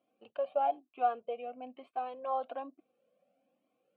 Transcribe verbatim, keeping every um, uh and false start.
casual, yo anteriormente estaba en otro empleo